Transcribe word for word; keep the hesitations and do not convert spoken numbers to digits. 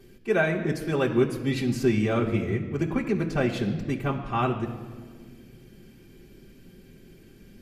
G'day, it's Phil Edwards, Vision C E O here, with a quick invitation to become part of the